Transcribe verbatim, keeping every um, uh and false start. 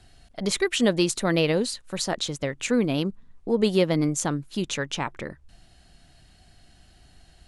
A description of these tornadoes, for such is their true name, will be given in some future chapter.